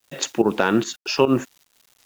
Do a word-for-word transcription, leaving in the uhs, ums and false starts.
portants són